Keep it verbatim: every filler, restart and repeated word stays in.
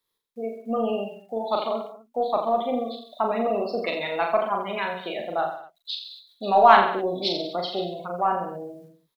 มึงกูขอโทษกูขอโทษที่ทำให้มึงรู้สึกอย่างนั้นแล้วก็ทำให้งานเสียแต่แบบเมื่อวานกูอยู่ประชุมทั้งวัน